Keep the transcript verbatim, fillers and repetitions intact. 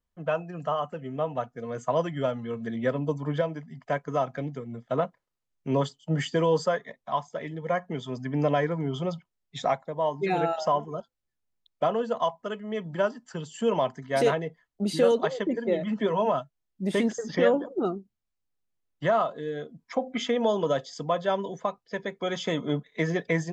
Ben dedim daha ata binmem bak dedim. Yani sana da güvenmiyorum dedim. Yanımda duracağım dedim. İlk dakikada arkanı döndün falan. Nos- Müşteri olsa e, asla elini bırakmıyorsunuz. Dibinden ayrılmıyorsunuz. İşte akraba alınca Ya bırakıp saldılar. Ben o yüzden atlara binmeye birazcık tırsıyorum artık. Yani şey, hani bir şey biraz oldu mu aşabilir miyim peki? bilmiyorum ama pek Düşünce bir şey şey oldu mu? ya e, çok bir şeyim olmadı açıkçası. Bacağımda ufak tefek böyle şey e, ezil, ezil,